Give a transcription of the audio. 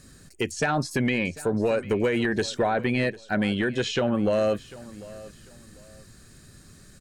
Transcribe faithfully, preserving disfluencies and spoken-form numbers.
It sounds to me, from what the way you're describing it, I mean, you're just showing love.